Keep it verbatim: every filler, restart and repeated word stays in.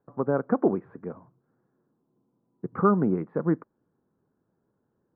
about that a couple weeks ago. It permeates every